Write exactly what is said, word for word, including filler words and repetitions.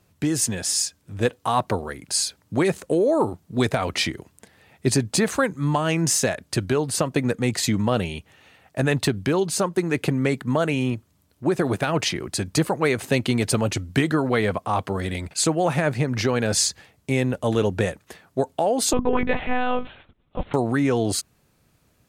business that operates with or without you. It's a different mindset to build something that makes you money and then to build something that can make money with or without you. It's a different way of thinking. It's a much bigger way of operating. So we'll have him join us in a little bit. We're also going to have a For Reals